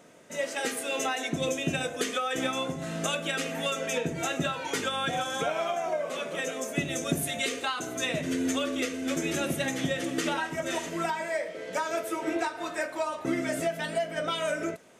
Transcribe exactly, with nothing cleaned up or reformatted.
Deixa suma ligou mina com doyo. Ok, m'vomir, anda budoyo. Ok, nous vini vous seguir café. Ok, nous vini servir du café. Garanti ou m'ka côté corps, oui, mais c'est fait lever mal.